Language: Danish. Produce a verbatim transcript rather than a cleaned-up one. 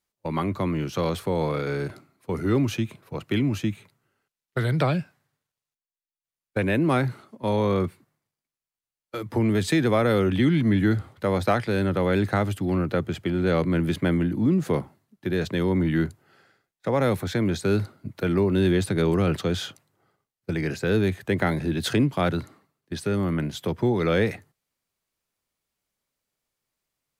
Og mange kommer jo så også for, øh, for at høre musik, for at spille musik. Hvordan dig? Blandt andet mig. Og øh, på universitetet var der jo et livligt miljø. Der var stakladende, og der var alle kaffestuerne, der blev spillet deroppe. Men hvis man ville uden for det der snævre miljø, så var der jo for eksempel et sted, der lå nede i Vestergade otteoghalvtreds. Der ligger det stadigvæk. Dengang hed det Trinbrættet. Det sted, hvor man står på eller af.